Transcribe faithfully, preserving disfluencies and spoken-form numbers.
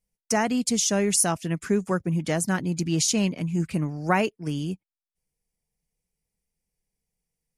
Study to show yourself an approved workman who does not need to be ashamed and who can rightly